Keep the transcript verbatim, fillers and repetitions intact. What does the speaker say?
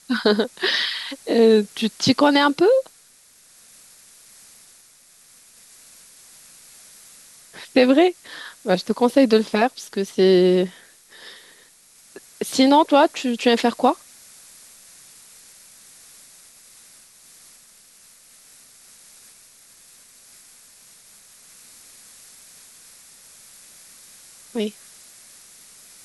Euh, tu t'y connais un peu? C'est vrai? Bah, je te conseille de le faire parce que c'est... Sinon, toi, tu, tu aimes faire quoi? Oui.